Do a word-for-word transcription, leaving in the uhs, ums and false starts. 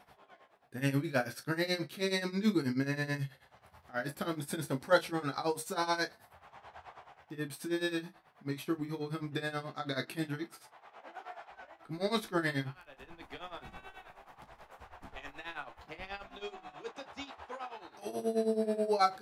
Dang, we got Scram Cam Newton, man. All right, it's time to send some pressure on the outside. Dipset, make sure we hold him down. I got Kendricks. Come on, Scram. Got it in the gun. And now Cam Newton with the deep throw. Oh, I